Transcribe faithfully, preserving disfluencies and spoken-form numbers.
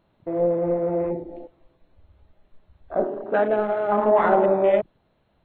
السلام عليكم.